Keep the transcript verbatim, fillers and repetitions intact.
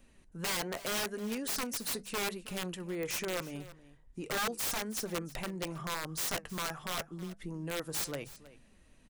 Then, ere the new sense of security came to reassure me, the old sense of impending harm set my heart leaping nervously.